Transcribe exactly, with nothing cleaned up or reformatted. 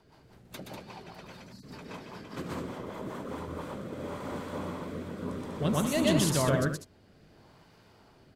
Once the engine starts,